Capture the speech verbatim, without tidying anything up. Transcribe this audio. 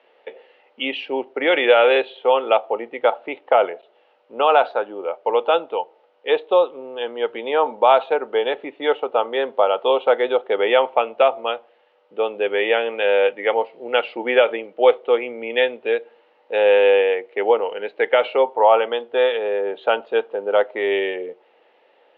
Y sus prioridades son las políticas fiscales, no las ayudas. Por lo tanto, esto, en mi opinión, va a ser beneficioso también para todos aquellos que veían fantasmas, donde veían, eh, digamos, unas subidas de impuestos inminentes, eh, que, bueno, en este caso probablemente eh, Sánchez tendrá que